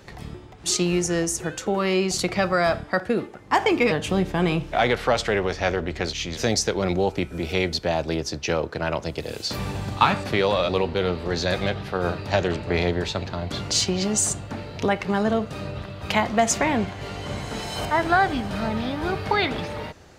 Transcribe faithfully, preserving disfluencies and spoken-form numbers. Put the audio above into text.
She uses her toys to cover up her poop. I think it's really funny. I get frustrated with Heather because she thinks that when Wolfie behaves badly, it's a joke, and I don't think it is. I feel a little bit of resentment for Heather's behavior sometimes. She's just like my little cat best friend. I love you, honey. We're pretty.